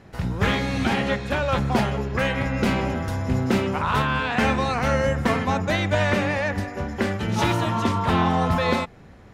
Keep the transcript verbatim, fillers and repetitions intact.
Ring, magic telephone, ring. I haven't heard from my baby.